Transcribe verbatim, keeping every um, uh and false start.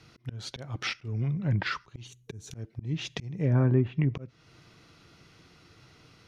Ergebnis der Abstimmung entspricht deshalb nicht den ehrlichen Überzeugungen